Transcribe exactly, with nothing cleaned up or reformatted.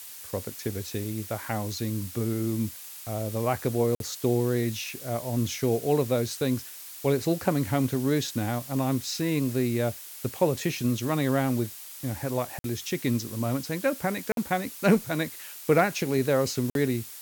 productivity, the housing boom, uh, the lack of oil storage uh, onshore, all of those things. Well, it's all coming home to roost now, and I'm seeing the uh, the politicians running around with, you know, head like headless chickens at the moment, saying, "Don't panic, don't panic, don't panic." But actually, there are some really